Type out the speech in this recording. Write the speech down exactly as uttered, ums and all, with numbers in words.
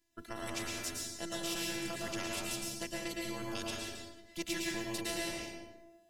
for contracts, and they'll show your coverage options that can fit your budget. Get your quote today.